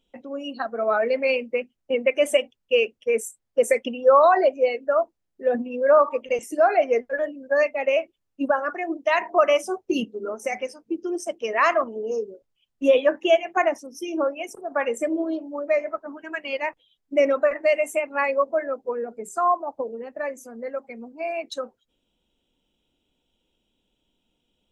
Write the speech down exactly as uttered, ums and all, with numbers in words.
tu hija probablemente, gente que se, que, que, que se crió leyendo los libros, que creció leyendo los libros de Caret, y van a preguntar por esos títulos, o sea que esos títulos se quedaron en ellos, y ellos quieren para sus hijos, y eso me parece muy, muy bello, porque es una manera de no perder ese arraigo con lo, con lo que somos, con una tradición de lo que hemos hecho.